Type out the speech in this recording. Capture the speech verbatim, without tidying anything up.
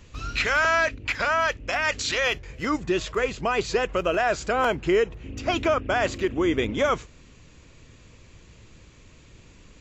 Cut, cut, that's it. You've disgraced my set for the last time, kid. Take up basket weaving. You're